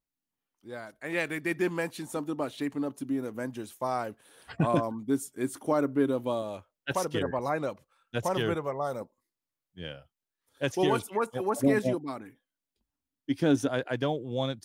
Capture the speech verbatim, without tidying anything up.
Yeah, and yeah, they, they did mention something about shaping up to be an Avengers five. Um, this it's quite a bit of a That's quite a scary. bit of a lineup. That's quite scary. a bit of a lineup. Yeah. That's well, what's what's what scares you about it? Because I, I don't want it